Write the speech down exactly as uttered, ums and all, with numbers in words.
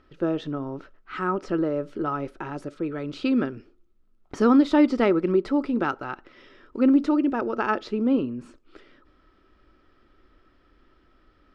version of how to live life as a free-range human. So on the show today, we're going to be talking about that. We're going to be talking about what that actually means.